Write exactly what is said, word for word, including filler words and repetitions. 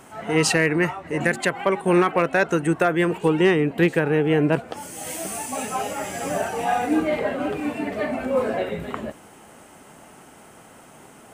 ये साइड में इधर चप्पल खोलना पड़ता है, तो जूता भी हम खोल दिए, एंट्री कर रहे हैं अभी अंदर।